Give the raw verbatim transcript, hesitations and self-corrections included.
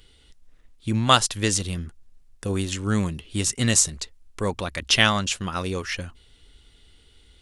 You must visit him, though he is ruined. He is innocent, broke like a challenge from Alyosha.